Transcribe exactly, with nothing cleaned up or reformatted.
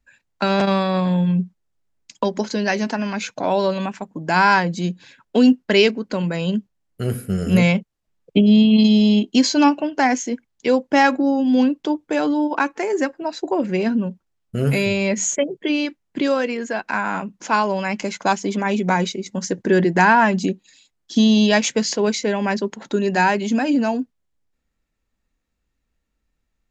hã, a oportunidade de entrar numa escola, numa faculdade, um emprego também, Uhum. né? E isso não acontece. Eu pego muito pelo, até exemplo, nosso governo. Uhum. É, sempre prioriza a, falam, né, que as classes mais baixas vão ser prioridade, que as pessoas terão mais oportunidades, mas não.